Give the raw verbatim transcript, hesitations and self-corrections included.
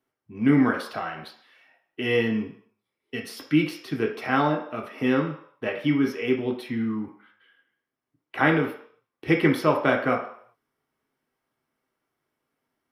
numerous times. And it speaks to the talent of him that he was able to kind of pick himself back up